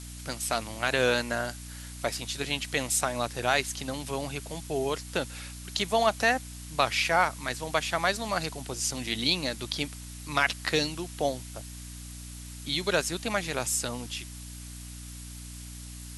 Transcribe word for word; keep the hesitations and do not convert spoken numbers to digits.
pensar num Arana, faz sentido a gente pensar em laterais que não vão recompor tanto, porque vão até baixar, mas vão baixar mais numa recomposição de linha do que marcando ponta. E o Brasil tem uma geração de